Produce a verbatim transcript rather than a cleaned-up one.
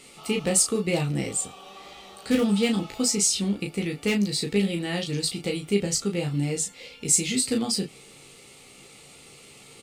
basco-béarnaise. Que l'on vienne en procession était le thème de ce pèlerinage de l'hospitalité basco-béarnaise, et c'est justement ce